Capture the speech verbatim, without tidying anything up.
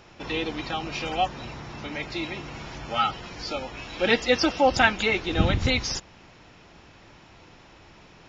The day that we tell them to show up, and we make T V. Wow. So, but it's it's a full-time gig, you know. It takes